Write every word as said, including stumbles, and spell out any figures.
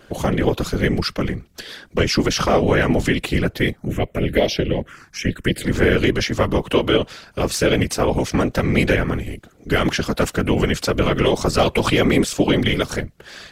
מוכן לראות אחרים מושפלים. ביישוב אשחר הוא היה מוביל קהילתי, ובפלגה שלו, שהקפיץ לבארי בשבעה באוקטובר, רב סרן יצהר הופמן תמיד היה מנהיג. גם כשחטף כדור ונפצע ברגלו, חזר תוך ימים ספורים להילחם.